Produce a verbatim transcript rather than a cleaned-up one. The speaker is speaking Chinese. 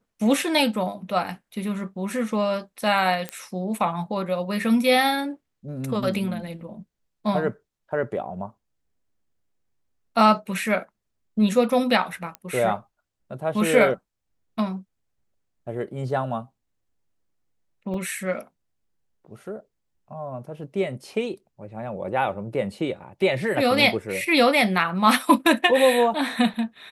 不是那种，对，就就是不是说在厨房或者卫生间嗯嗯特定的嗯嗯，那种。嗯，它是它是表吗？呃，不是，你说钟表是吧？不是，对啊，那它是不是，嗯，它是音箱吗？不是，不是。哦，它是电器。我想想，我家有什么电器啊？电视那是有点肯定不是。是有点难吗？不不不，